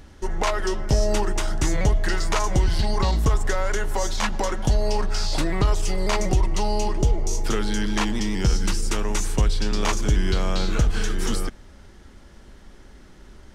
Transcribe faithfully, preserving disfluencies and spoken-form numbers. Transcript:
Bagă pur, nu mă crezi, dar mă jur. Am frați care fac și parcurs cu nasul în borduri. Trage linia, diseară o facem la tăiare.